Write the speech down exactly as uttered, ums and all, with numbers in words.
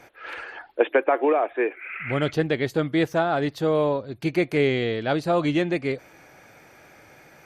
espectacular, sí. Bueno, Chente, que esto empieza, ha dicho Quique que le ha avisado Guillén de que